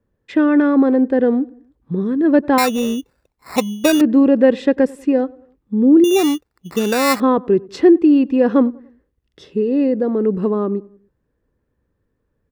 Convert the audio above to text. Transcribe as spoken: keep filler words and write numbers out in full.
वर्षाणामनन्तरं मानवतायै हब्बल् दूरदर्शकस्य मूल्यं जनाः पृच्छन्ति इति अहं खेदमनुभवामि।